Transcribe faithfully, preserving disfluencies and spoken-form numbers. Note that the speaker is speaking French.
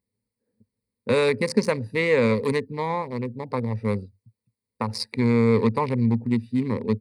Heu, qu'est-ce que ça me fait? Heu, honnêtement honnêtement pas grand chose. Parce que autant j'aime beaucoup les films, aut